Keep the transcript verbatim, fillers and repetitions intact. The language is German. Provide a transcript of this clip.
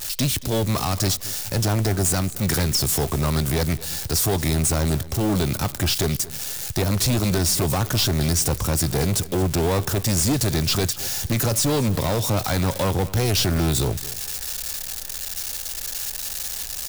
stichprobenartig entlang der gesamten Grenze vorgenommen werden. Das Vorgehen sei mit Polen abgestimmt. Der amtierende slowakische Ministerpräsident Odor kritisierte den Schritt. Migration brauche eine europäische Lösung.